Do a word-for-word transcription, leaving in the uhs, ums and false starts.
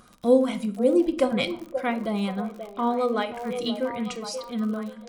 "Oh, have you really begun it?" cried Diana, all alight with eager interest in a moment.